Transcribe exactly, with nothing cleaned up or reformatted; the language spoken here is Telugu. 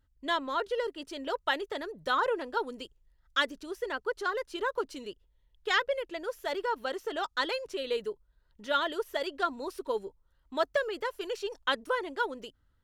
నా మాడ్యులర్ కిచెన్లో పనితనం దారుణంగా ఉంది. అది చూసి నాకు చాలా చిరాకొచ్చింది. క్యాబినెట్లను సరిగా వరుసలో అలైన్ చేయలేదు, డ్రాలు సరిగ్గా మూసుకోవు, మొత్తం మీద ఫినిషింగ్ అధ్వాన్నంగా ఉంది.